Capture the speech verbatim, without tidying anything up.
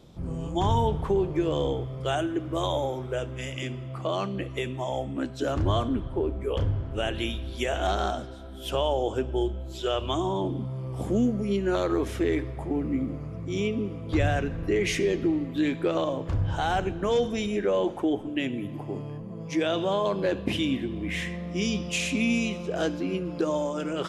ما کجا، قلب عالم امکان امام زمان کجا؟ ولیت صاحب الزمان. خوب اینا رو فکر کنیم. این گردش روزگار هر نوعی را کهنه میکنه، جوان پیر میشه. هیچ چیز از این دایره